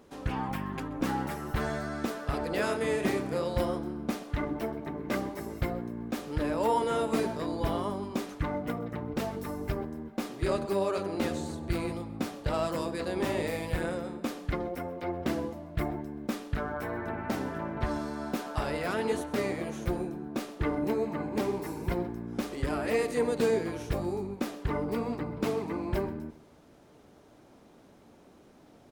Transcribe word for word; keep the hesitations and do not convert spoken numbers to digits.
Огнями реклам, неоновых ламп бьет город мне в спину, торопит меня, а я не спешу, я этим дышу.